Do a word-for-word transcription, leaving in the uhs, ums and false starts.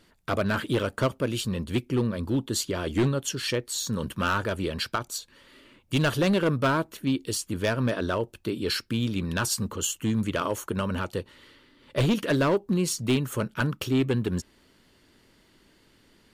aber nach ihrer körperlichen Entwicklung ein gutes Jahr jünger zu schätzen und mager wie ein Spatz, die nach längerem Bad, wie es die Wärme erlaubte, ihr Spiel im nassen Kostüm wieder aufgenommen hatte, erhielt Erlaubnis, den von anklebendem